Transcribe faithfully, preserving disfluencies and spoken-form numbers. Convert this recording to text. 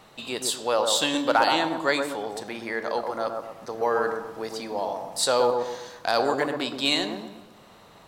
he gets well soon, but I am grateful to be here to open up the Word with you all. So uh, we're going to begin